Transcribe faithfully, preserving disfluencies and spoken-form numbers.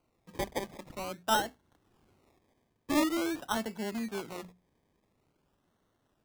But smoothies are the golden gluten.